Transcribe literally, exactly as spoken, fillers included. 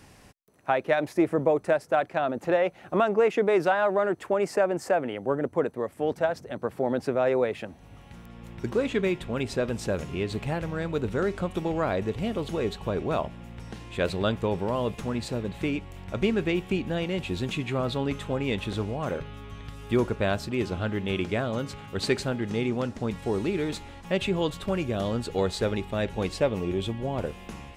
Hi, Captain Steve for Boat Test dot com, and today I'm on Glacier Bay Xyle Runner twenty-seven seventy, and we're going to put it through a full test and performance evaluation. The Glacier Bay twenty-seven seventy is a catamaran with a very comfortable ride that handles waves quite well. She has a length overall of twenty-seven feet, a beam of eight feet nine inches, and she draws only twenty inches of water. Fuel capacity is one hundred eighty gallons, or six hundred eighty-one point four liters, and she holds twenty gallons, or seventy-five point seven liters of water.